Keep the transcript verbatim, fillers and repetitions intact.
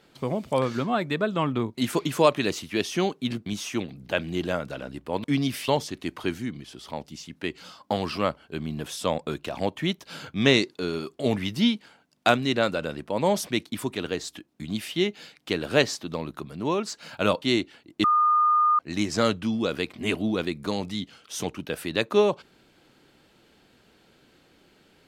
probablement avec des balles dans le dos. Il faut, il faut rappeler la situation. Il mission d'amener l'Inde à l'indépendance. Unifiant, c'était prévu, mais ce sera anticipé en juin mille neuf cent quarante-huit. Mais euh, on lui dit... amener l'Inde à l'indépendance, mais il faut qu'elle reste unifiée, qu'elle reste dans le Commonwealth. Alors, et, et les hindous avec Nehru, avec Gandhi, sont tout à fait d'accord.